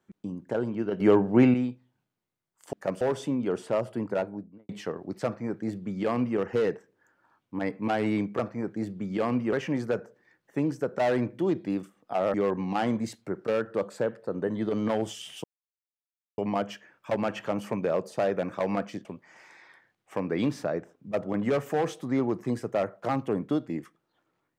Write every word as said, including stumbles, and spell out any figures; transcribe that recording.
in telling you that you're really forcing yourself to interact with nature, with something that is beyond your head. My, my something that is beyond your impression is that things that are intuitive are your mind is prepared to accept, and then you don't know so, so much how much comes from the outside and how much is from, from the inside. But when you are forced to deal with things that are counterintuitive,